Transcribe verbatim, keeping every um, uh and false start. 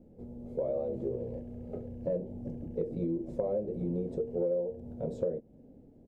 while I'm doing it. And if you find that you need to oil, I'm sorry,